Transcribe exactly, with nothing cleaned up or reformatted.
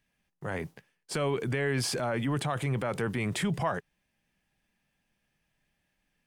Right. So there's, uh, you were talking about there being two parts.